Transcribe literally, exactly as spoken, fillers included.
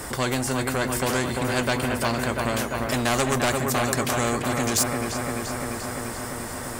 plugins in the correct folder, you can head back into Final Cut Pro. And now that we're back in Final Cut Pro, you can just